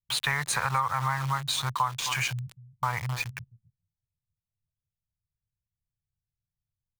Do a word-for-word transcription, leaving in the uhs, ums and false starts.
States allow amendments to the Constitution by any city.